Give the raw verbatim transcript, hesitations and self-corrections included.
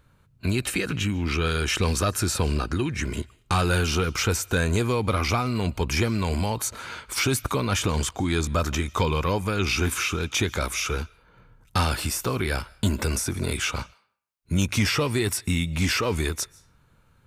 Nie twierdził, że Ślązacy są nadludźmi, ale że przez tę niewyobrażalną podziemną moc wszystko na Śląsku jest bardziej kolorowe, żywsze, ciekawsze, a historia intensywniejsza. Nikiszowiec i Giszowiec